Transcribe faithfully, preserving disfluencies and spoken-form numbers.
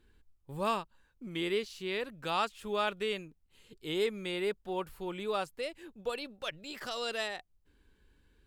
वाह्, मेरे शेयर गास छूहा 'रदे न! एह् मेरे पोर्टफोलियो आस्तै बड़ी बड्डी खबर ऐ।